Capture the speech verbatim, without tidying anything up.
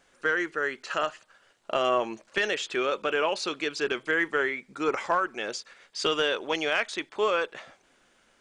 very, very tough um, finish to it, but it also gives it a very, very good hardness, so that when you actually put